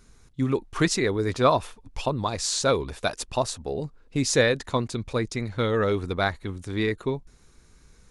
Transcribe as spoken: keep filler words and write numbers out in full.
"You look prettier with it off, upon my soul, if that's possible," he said, contemplating her over the back of the vehicle.